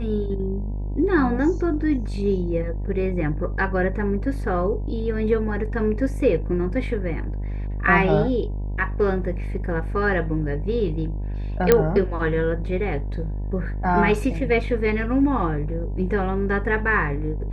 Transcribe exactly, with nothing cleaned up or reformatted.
Sim. Não, não todo dia. Por exemplo, agora tá muito sol e onde eu moro tá muito seco, não tá chovendo. Aham, Aí, a planta que fica lá fora, a bougainville, eu, eu aham. molho ela direto. Por- Ah, Mas se sim. tiver chovendo, eu não molho. Então ela não dá trabalho.